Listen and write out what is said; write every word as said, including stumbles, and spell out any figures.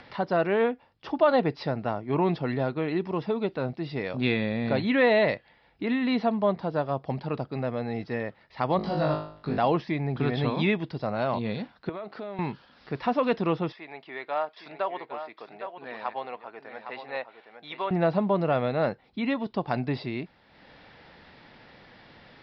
타자를 초반에 배치한다. 이런 전략을 일부러 세우겠다는 뜻이에요. 예. 그러니까 일 회에 일, 이, 삼 번 타자가 범타로 다 끝나면 이제 사 번 타자 아, 그, 나올 수 있는 기회는 그렇죠. 이 회부터잖아요. 예. 그만큼 그 타석에 들어설 수 있는 기회가 준다고도 볼 수 있거든요. 네. 사 번으로 가게 되면 네. 대신에 이 번이나 삼 번을 하면은 일 회부터 반드시